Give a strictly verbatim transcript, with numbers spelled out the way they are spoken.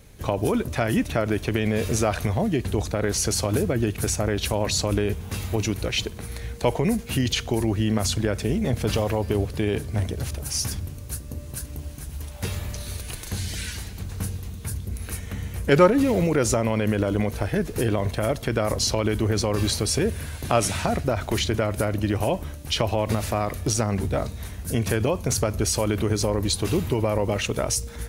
کابل تایید کرده که بین زخمی‌ها یک دختر سه ساله و یک پسر چهار ساله وجود داشته. تاکنون هیچ گروهی مسئولیت این انفجار را به عهده نگرفته است. اداره امور زنان ملل متحد اعلام کرد که در سال دو هزار و بیست و سه از هر ده کشته در درگیری‌ها چهار نفر زن بودند. این تعداد نسبت به سال دو هزار و بیست و دو دو برابر شده است.